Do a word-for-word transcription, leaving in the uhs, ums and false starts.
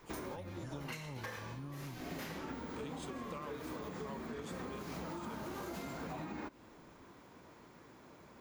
handelen. Griekse vertaling van het Oude Testament.